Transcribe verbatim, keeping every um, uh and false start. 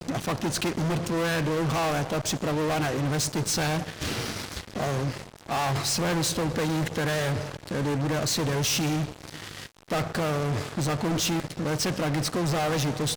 fakticky umrtvuje dlouhá léta připravované investice a své vystoupení, které tedy bude asi delší, tak zakončí velice tragickou záležitost.